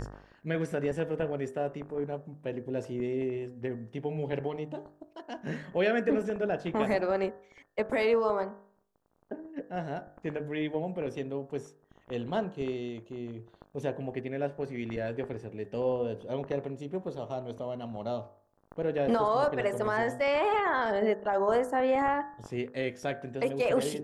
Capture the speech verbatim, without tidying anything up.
Me gustaría ser protagonista tipo de una película así de, de tipo mujer bonita. Obviamente no siendo la chica, Mujer ¿no? bonita. A Pretty Woman. Ajá, siendo Pretty Woman, pero siendo pues el man que, que, o sea, como que tiene las posibilidades de ofrecerle todo, aunque al principio pues ajá, no estaba enamorado, pero ya después como No, que pero la este man conoció. se, se tragó de esa vieja. Sí, exacto, entonces Es me que, gustaría uff,